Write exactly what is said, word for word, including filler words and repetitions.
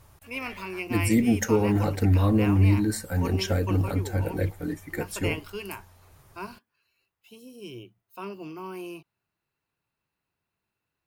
Mit sieben Toren hatte Marlon Miles einen entscheidenden Anteil an der Qualifikation.